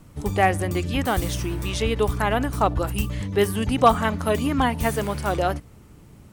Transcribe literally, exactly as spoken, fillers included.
خوب در زندگی دانشجویی ویژه دختران خوابگاهی به زودی با همکاری مرکز مطالعات